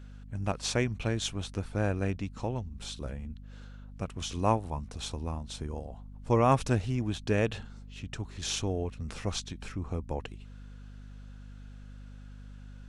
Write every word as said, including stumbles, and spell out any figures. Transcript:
In that same place was the fair Lady Colombe slain, that was love unto Sir Lanceor. For after he was dead, she took his sword and thrust it through her body.